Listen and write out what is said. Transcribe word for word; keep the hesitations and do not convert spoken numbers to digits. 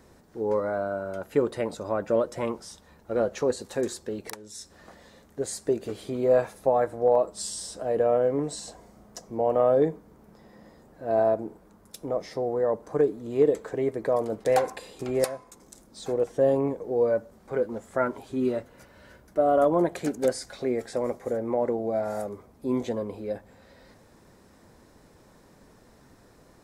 or uh, fuel tanks or hydraulic tanks. I've got a choice of two speakers. This speaker here, five watts, eight ohms, mono. Um, not sure where I'll put it yet. It could either go on the back here, sort of thing, or put it in the front here. But I want to keep this clear because I want to put a model um, engine in here.